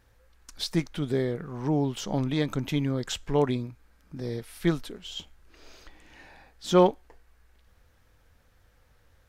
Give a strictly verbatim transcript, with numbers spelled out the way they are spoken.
stick to the rules only and continue exploring the filters. So